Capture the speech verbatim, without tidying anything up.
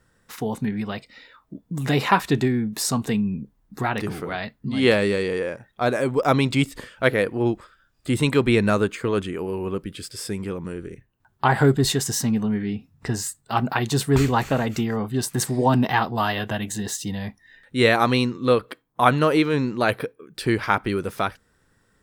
fourth movie, like they have to do something radical, different. Right? Like, yeah, yeah, yeah, yeah. I, I mean, do you? Th- okay, well, do you think it'll be another trilogy, or will it be just a singular movie? I hope it's just a singular movie, because I, I just really like that idea of just this one outlier that exists, you know? Yeah, I mean, look, I'm not even, like, too happy with the fact